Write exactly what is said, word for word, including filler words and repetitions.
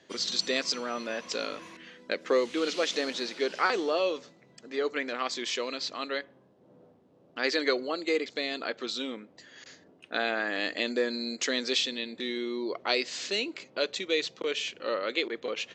was just dancing around that uh, that probe, doing as much damage as he could. I love the opening that Hasu's showing us, Andre. Uh, he's going to go one gate expand, I presume, uh, and then transition into, I think, a two-base push, or a gateway push.